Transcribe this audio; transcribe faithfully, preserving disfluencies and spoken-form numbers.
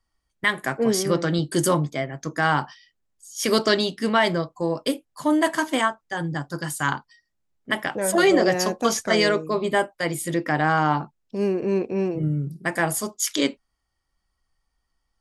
なんかこう仕事うんうん。に行くぞみたいなとか、仕事に行く前のこう、え、こんなカフェあったんだとかさ、なんかなるほそういうのがちょどね。確っとした喜かに。びだったりするから、うんうんうん。うん、だからそっち系